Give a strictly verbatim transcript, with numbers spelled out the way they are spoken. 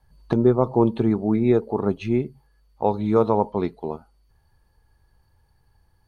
També va contribuir a corregir el guió de la pel·lícula.